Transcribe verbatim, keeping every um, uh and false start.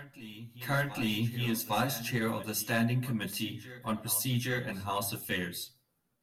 Currently, he is Vice Chair of the Standing Committee on Procedure and House Affairs.